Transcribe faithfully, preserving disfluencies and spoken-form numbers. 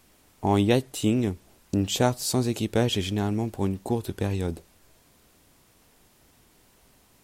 En yachting, une charte sans équipage est généralement pour une courte période.